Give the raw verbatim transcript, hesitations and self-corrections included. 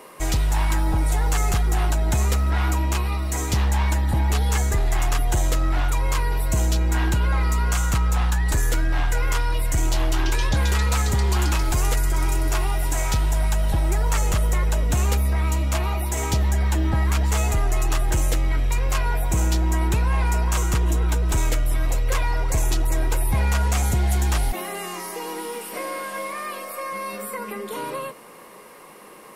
Come get it.